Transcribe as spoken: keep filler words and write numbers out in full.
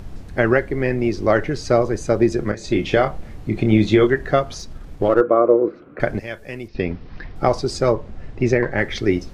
I recommend these larger cells. I sell these at my seed shop. You can use yogurt cups, water bottles, cut in half, anything. I also sell, these are actually